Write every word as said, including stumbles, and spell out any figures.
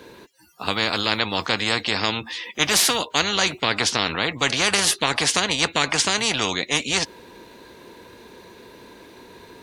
ہمیں اللہ نے موقع دیا کہ ہم it is so in like Pakistan right but yet از پاکستانی, یہ پاکستانی لوگ ہیں, یہ